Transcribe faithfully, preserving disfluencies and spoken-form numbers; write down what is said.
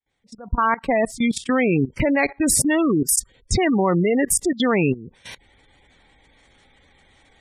To the podcast you stream. Connect the snooze. ten more minutes to dream.